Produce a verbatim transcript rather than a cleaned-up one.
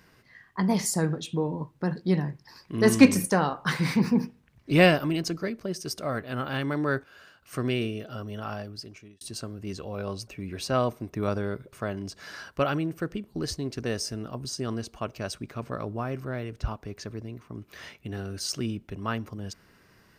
And there's so much more, but you know, that's good to Mm. start. Yeah, I mean, it's a great place to start. And I remember for me, I mean, I was introduced to some of these oils through yourself and through other friends. But I mean, for people listening to this, and obviously on this podcast, we cover a wide variety of topics, everything from, you know, sleep and mindfulness